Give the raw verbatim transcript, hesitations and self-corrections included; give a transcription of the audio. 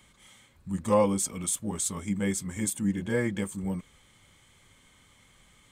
regardless of the sport. So he made some history today. Definitely one